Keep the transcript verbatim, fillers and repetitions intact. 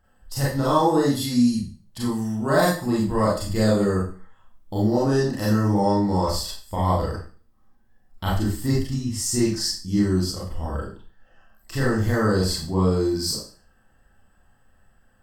technology directly brought together a woman and her long-lost father after fifty-six years apart. Karen Harris was